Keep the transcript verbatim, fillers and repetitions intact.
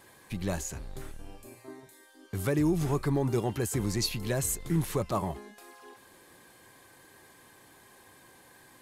Essuie-glace. Valeo vous recommande de remplacer vos essuie-glaces une fois par an.